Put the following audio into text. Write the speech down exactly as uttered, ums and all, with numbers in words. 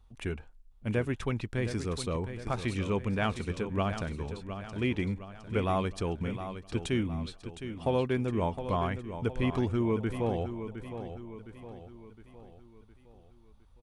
ruptured, and every twenty paces or so, passages opened out of it at right angles, leading, Bilali told me, to tombs, hollowed in the rock by the people who were before.